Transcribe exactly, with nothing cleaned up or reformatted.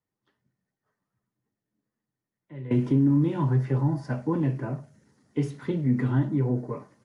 Elle a été nommée en référence à Onatah, esprit du grain iroquois.